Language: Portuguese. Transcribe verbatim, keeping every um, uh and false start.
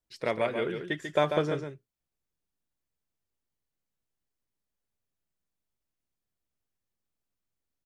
Você trabalha hoje? O que que você tava fazendo?